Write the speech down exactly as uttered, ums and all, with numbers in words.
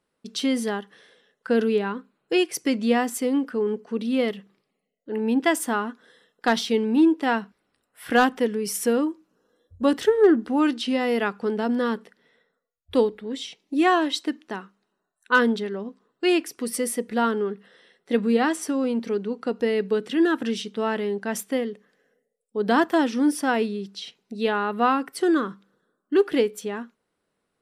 Cezar, căruia îi expediase încă un curier. În mintea sa, ca și în mintea fratelui său, bătrânul Borgia era condamnat. Totuși, ea aștepta. Angelo îi expusese planul. Trebuia să o introducă pe bătrâna vrăjitoare în castel. Odată ajunsă aici, ea va acționa. Lucreția